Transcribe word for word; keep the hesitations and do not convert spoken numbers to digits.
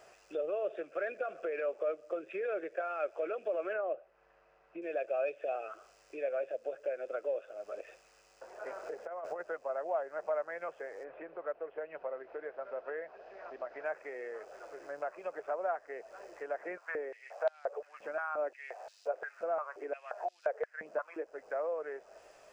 Los dos se enfrentan, pero considero que está Colón por lo menos tiene la cabeza tiene la cabeza puesta en otra cosa, me parece. Estaba puesto en Paraguay, no es para menos, en ciento catorce años para la historia de Santa Fe. Te imaginás que, me imagino que sabrás que, que la gente está convulsionada, que las entradas, que la vacuna, que treinta mil espectadores.